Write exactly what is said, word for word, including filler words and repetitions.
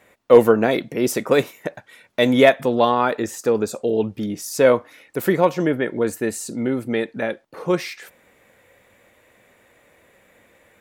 overnight, basically. And yet the law is still this old beast. So the free culture movement was this movement that pushed